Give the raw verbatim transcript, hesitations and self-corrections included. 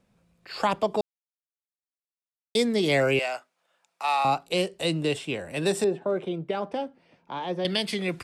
tropical in the area uh, in, in this year. And this is Hurricane Delta. Uh, as I mentioned in